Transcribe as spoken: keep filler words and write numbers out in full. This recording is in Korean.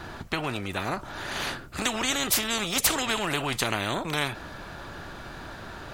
백 원입니다. 근데 우리는 지금 이천오백 원을 내고 있잖아요. 네.